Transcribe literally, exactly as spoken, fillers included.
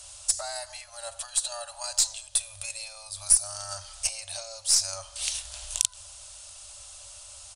inspired me when I first started watching YouTube videos was um, Ed Hubs, so